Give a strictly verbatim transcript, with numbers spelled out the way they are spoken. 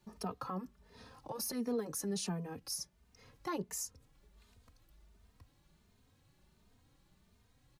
dot com or see the links in the show notes. Thanks.